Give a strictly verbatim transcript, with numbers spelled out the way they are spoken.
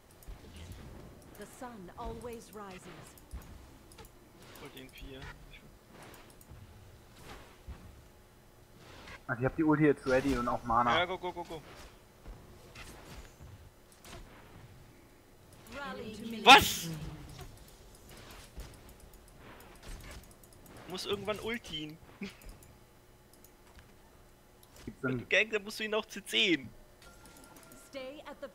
The sun always rises. Und irgendwie. Also ich hab die Ulti jetzt ready und auch Mana. Ja, go, go, go, go. Was? Muss irgendwann ultien. Wenn du gangst, dann musst du ihn auch C C'en.